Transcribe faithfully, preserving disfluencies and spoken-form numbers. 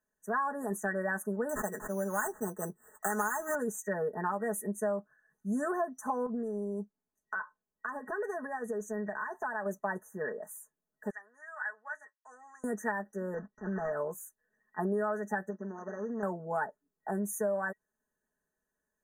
sexuality and started asking, wait a second, so what do I think? And am I really straight and all this? And so you had told me, I, I had come to the realization that I thought I was bi-curious because I knew I wasn't only attracted to males. I knew I was attracted to male, but I didn't know what. And so I